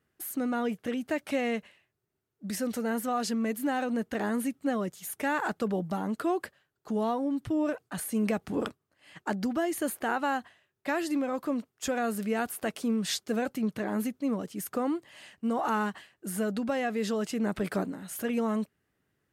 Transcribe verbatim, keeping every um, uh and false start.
sme mali tri také, by som to nazvala, že medzinárodné tranzitné letiská a to bol Bangkok, Kuala Lumpur a Singapur. A Dubaj sa stáva každým rokom čoraz viac takým štvrtým tranzitným letiskom. No a z Dubaja vieš letieť napríklad na Sri Lanku,